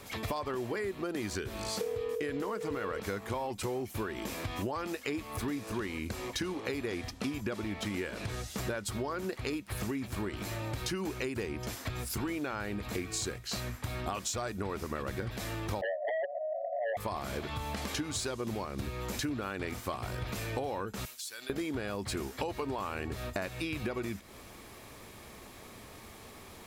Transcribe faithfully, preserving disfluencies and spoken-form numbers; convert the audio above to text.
Father Wade Menezes. In North America, call toll-free one eight three three, two eight eight, E W T N. That's one eight three three, two eight eight, three nine eight six. Outside North America, call five two seven one, two nine eight five or send an email to openline at E W T N.